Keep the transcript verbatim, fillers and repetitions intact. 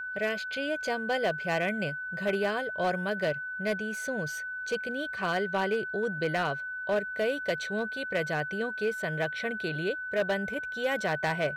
राष्ट्रीय चंबल अभयारण्य घड़ियाल और मगर, नदी सूँस, चिकनी खाल वाले ऊदबिलाव और कई कछुओं की प्रजातियों के संरक्षण के लिए प्रबंधित किया जाता है।